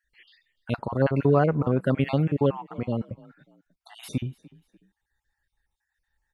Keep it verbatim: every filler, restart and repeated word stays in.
A correr al lugar, me voy caminando y vuelvo caminando. Sí.